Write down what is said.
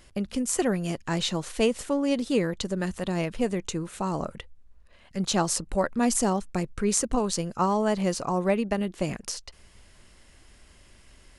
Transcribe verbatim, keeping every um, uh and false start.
In considering it, I shall faithfully adhere to the method I have hitherto followed, and shall support myself by presupposing all that has already been advanced.